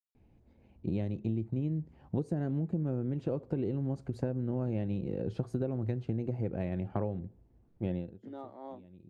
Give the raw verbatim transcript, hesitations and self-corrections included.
يعني الاتنين. بص انا ممكن ما بميلش اكتر لايلون ماسك بسبب ان هو يعني الشخص ده لو ما كانش نجح يبقى يعني حرام. يعني لا شخص اه يعني